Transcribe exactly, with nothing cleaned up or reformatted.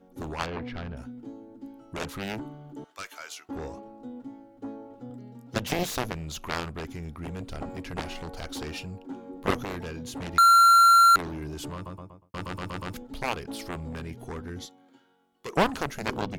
The Wire China. Read for you by Kaiser Kuo. The G seven's groundbreaking agreement on international taxation, brokered at its meeting earlier this month, plaudits from many quarters. But one country that will be